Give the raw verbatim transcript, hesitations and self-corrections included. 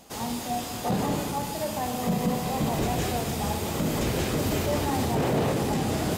안돼.